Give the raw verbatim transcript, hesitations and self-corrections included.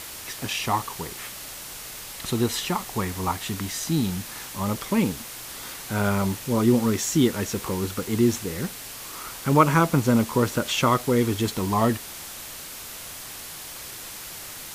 a shock wave. So this shock wave will actually be seen on a plane. Um, well, you won't really see it, I suppose, but it is there. And what happens then, of course, that shock wave is just a large